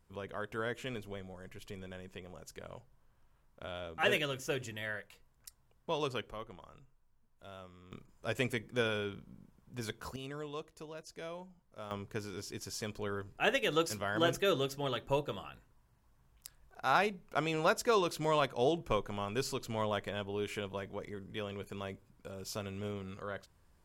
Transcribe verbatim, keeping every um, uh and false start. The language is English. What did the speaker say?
like art direction is way more interesting than anything in Let's Go. Uh, I think it looks so generic. Well, it looks like Pokemon. Um, I think the the there's a cleaner look to Let's Go because um, it's it's a simpler. I think it looks Let's Go looks more like Pokemon. I I mean, Let's Go looks more like old Pokemon. This looks more like an evolution of like what you're dealing with in like uh, Sun and Moon or X.